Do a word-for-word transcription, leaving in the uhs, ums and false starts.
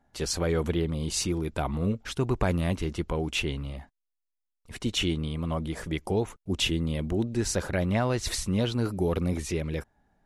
Те свое время и силы тому, чтобы понять эти поучения. В течение многих веков учение Будды сохранялось в снежных горных землях.